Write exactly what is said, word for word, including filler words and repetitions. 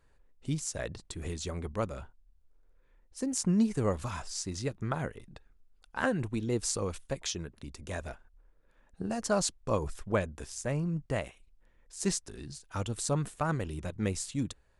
He said to his younger brother, "Since neither of us is yet married, and we live so affectionately together, let us both wed the same day, sisters out of some family that may suit